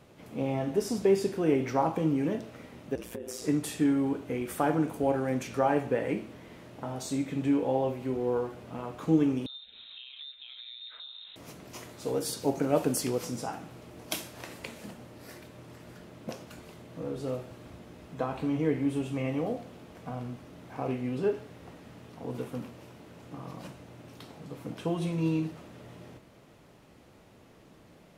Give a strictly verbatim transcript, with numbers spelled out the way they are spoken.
And this is basically a drop-in unit that fits into a five and a quarter inch drive bay, uh, so you can do all of your uh, cooling needs. So let's open it up and see what's inside. There's a document here, a user's manual on how to use it, all the different, um, all the different tools you need.